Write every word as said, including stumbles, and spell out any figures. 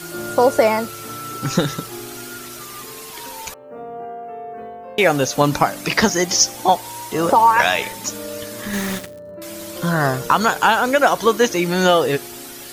Full sand. Here on this one part because it just won't do it Thought. right. Uh, I'm not. I, I'm gonna upload this even though it.